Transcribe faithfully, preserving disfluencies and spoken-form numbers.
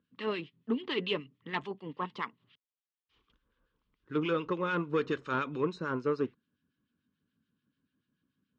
thời, đúng thời điểm là vô cùng quan trọng. Lực lượng công an vừa triệt phá bốn sàn giao dịch